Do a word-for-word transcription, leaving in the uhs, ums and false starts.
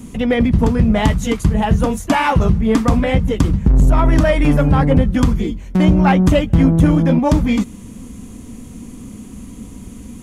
The man be pulling magics, but has his own style of being romantic. And sorry ladies, I'm not gonna do the thing like take you to the movies.